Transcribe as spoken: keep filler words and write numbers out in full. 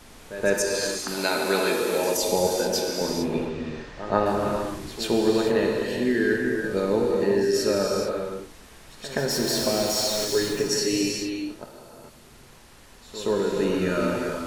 That's not really the wall's fault, that's more me. Um, so what we're looking at here, though, is uh, just kind of some spots where you can see uh, sort of the uh,